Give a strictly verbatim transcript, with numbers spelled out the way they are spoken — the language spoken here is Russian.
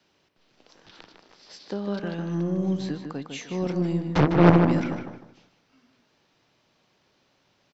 старая музыка черный бумер